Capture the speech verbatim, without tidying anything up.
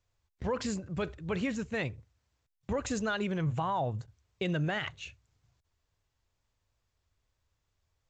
Brooks is, but but here's the thing. Brooks is not even involved in the match.